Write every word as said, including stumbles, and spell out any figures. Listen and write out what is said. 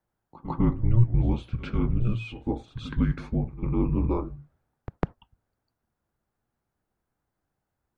Quinine was the terminus of the Sleaford-Monona line.